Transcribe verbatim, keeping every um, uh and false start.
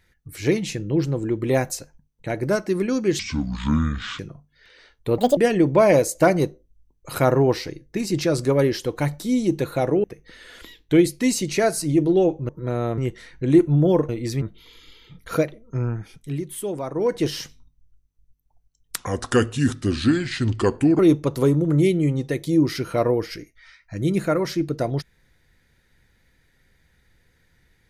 В женщин нужно влюбляться. Когда ты влюбишься в женщину, то для тебя любая станет хорошей. Ты сейчас говоришь, что какие-то хорошие. То есть ты сейчас ебло, э, ли, мор, извини, хар, э, лицо воротишь от каких-то женщин, которые, по твоему мнению, не такие уж и хорошие. Они не хорошие, потому что